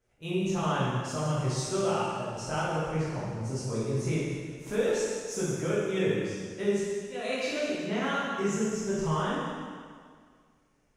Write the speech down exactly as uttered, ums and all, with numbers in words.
Anytime someone has stood up at the start of a press conference this week and said, first, some good news, is, you know, actually, now isn't the time.